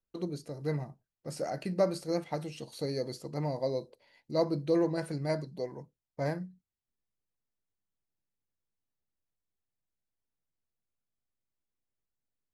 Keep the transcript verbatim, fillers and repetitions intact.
برضه بيستخدمها، بس اكيد بقى بيستخدمها في حياته الشخصيه، بيستخدمها غلط. لو بتضره مية في المية بتضره، فاهم؟